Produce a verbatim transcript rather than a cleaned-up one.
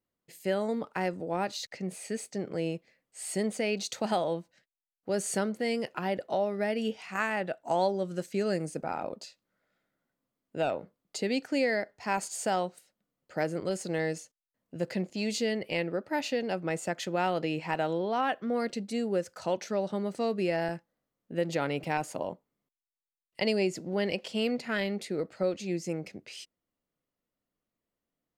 film I've watched consistently since age twelve was something I'd already had all of the feelings about. Though, to be clear, past self, present listeners, the confusion and repression of my sexuality had a lot more to do with cultural homophobia than Johnny Castle. Anyways, when it came time to approach using computer